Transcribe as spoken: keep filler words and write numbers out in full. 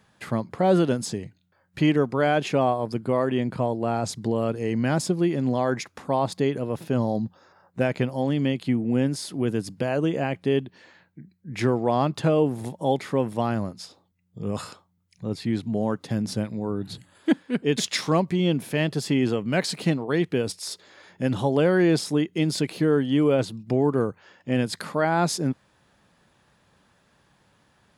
Trump presidency. Peter Bradshaw of The Guardian called Last Blood a massively enlarged prostate of a film that can only make you wince with its badly acted geronto ultra-violence. Ugh. Let's use more ten-cent words. Its Trumpian fantasies of Mexican rapists and hilariously insecure U S border and its crass and